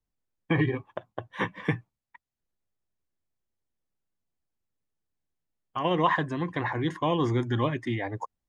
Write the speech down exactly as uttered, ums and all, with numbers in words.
ايوه. اه الواحد زمان كان حريف خالص غير دلوقتي يعني.